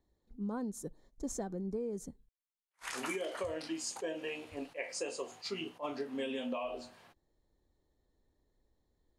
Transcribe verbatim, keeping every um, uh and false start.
months to seven days. We are currently spending in excess of three hundred million dollars